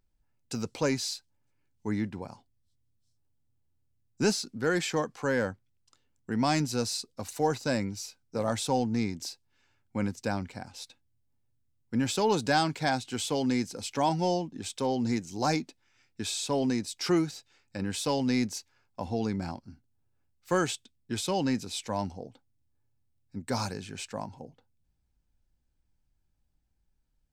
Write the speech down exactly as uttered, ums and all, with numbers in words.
to the place where you dwell. This very short prayer reminds us of four things that our soul needs when it's downcast. When your soul is downcast, your soul needs a stronghold, your soul needs light, your soul needs truth, and your soul needs a holy mountain. First, your soul needs a stronghold, and God is your stronghold.